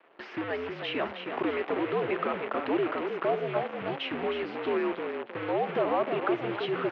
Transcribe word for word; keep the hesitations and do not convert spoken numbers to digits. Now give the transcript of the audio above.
ни с чем, кроме того домика, который, как сказано, ничего не стоил. Но вдова приказничиха